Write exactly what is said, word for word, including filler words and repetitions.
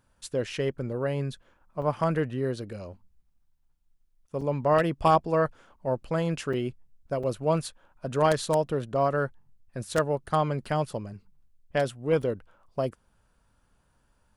their shape in the rains of a hundred years ago. The Lombardy poplar or plane tree that was once a dry salter's daughter and several common councilmen has withered like